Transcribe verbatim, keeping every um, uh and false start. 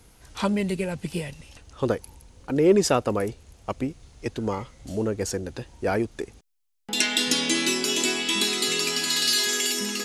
හම්බෙන්න කියලා අපි කියන්නේ. හොඳයි. අනේ නිසා තමයි අපි එතුමා මුණ ගැසෙන්නට යා යුත්තේ.